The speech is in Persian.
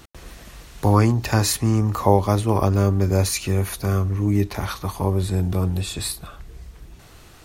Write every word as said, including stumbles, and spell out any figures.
با این تصمیم کاغذ و قلم به دست گرفتم روی تختخواب زندان نشستم.